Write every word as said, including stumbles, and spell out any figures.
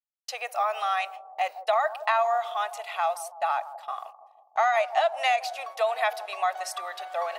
Tickets online at dark hour haunted house dot com. All right, up next, you don't have to be Martha Stewart to throw in